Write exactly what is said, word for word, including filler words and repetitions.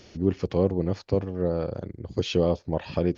نجيب الفطار ونفطر، آه، نخش بقى في مرحلة